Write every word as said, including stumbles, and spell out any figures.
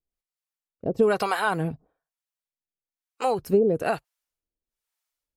Jag tror att de är här nu. Motvilligt upp.